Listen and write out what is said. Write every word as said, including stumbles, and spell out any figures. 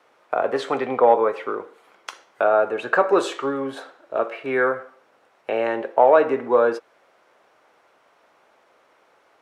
Uh, this one didn't go all the way through. Uh, there's a couple of screws up here, and all I did was